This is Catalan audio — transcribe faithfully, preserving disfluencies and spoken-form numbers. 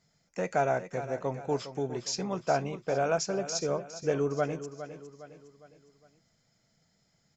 Té caràcter de concurs públic simultani per a la selecció de l'urbanització.